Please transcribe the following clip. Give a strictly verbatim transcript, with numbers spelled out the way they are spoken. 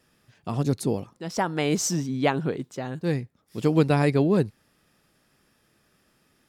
然后就做了，要像没事一样回家。对，我就问大家一个问